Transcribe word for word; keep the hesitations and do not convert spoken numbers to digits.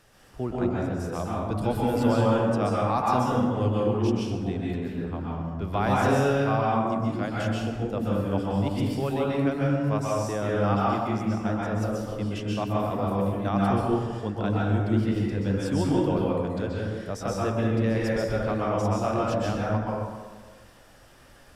Pol eingesetzt haben. Betroffene sollen unter harten neurologischen Problemen gelitten haben. Beweise haben die ukrainischen Truppen dafür noch nicht vorlegen können, was der nachgewiesene Einsatz von chemischen Waffen aber für die NATO und eine mögliche Intervention bedeuten könnte. Das hat der Militärexperte Carlo Massala im Stern